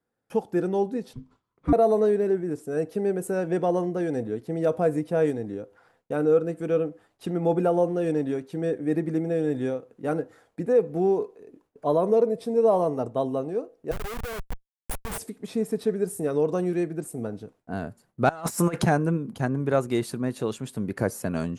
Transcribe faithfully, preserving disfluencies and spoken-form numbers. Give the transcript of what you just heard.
çok derin olduğu için her alana yönelebilirsin. Yani kimi mesela web alanında yöneliyor, kimi yapay zeka yöneliyor. Yani örnek veriyorum, kimi mobil alanına yöneliyor, kimi veri bilimine yöneliyor. Yani bir de bu alanların içinde de alanlar dallanıyor. Yani spesifik bir şey seçebilirsin, yani oradan yürüyebilirsin bence. Evet. Ben aslında kendim kendim biraz geliştirmeye çalışmıştım birkaç sene önce.